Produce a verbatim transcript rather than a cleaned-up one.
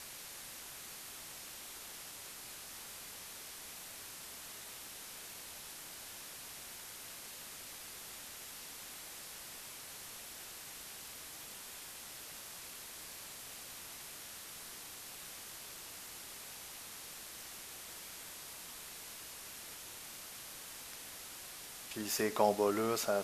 Puis ces combats-là, ça